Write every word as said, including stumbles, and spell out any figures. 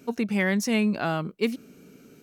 Healthy parenting, um, if